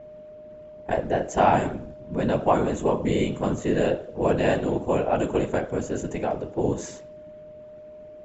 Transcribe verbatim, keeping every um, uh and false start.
At that time, when appointments were being considered, were there no other qualified persons to take up the post?